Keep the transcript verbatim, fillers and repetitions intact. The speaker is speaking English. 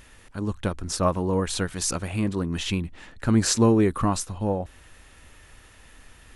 I looked up and saw the lower surface of a handling machine coming slowly across the hole.